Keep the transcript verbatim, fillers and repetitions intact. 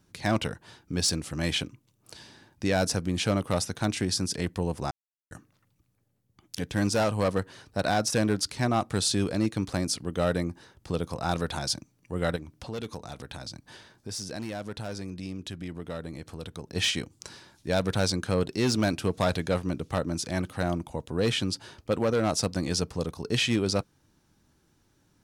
counter misinformation. The ads have been shown across the country since April of last year. It turns out, however, that ad standards cannot pursue any complaints regarding political advertising. Regarding political advertising. This is any advertising deemed to be regarding a political issue. The advertising code is meant to apply to government departments and crown corporations, but whether or not something is a political issue is up